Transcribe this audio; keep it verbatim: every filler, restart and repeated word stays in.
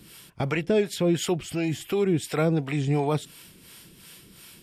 обретают свою собственную историю страны Ближнего Востока.